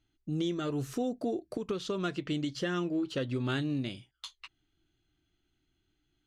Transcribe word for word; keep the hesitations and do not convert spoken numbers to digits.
Ni marufuku kutosoma kipindi changu cha Jumanne.